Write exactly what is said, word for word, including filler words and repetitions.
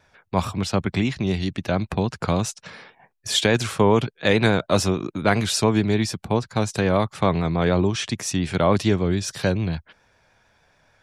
machen wir es aber gleich nie hier bei diesem Podcast. Stell dir vor, einer, also, manchmal so, wie wir unseren Podcast haben angefangen, mal ja lustig sein, für all die, die uns kennen.